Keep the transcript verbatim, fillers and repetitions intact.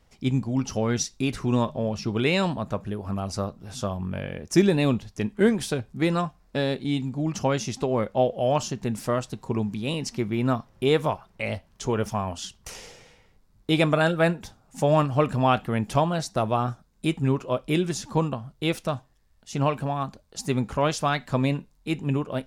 i den gule trøjes hundrede års jubilæum, og der blev han altså, som øh, tidligere nævnt, den yngste vinder øh, i den gule trøjes historie, og også den første kolumbianske vinder ever af Tour de France. Egan Bernal vandt foran holdkammerat Geraint Thomas, der var et minut og elleve sekunder efter sin holdkammerat. Steven Kruijswijk kom ind et minut og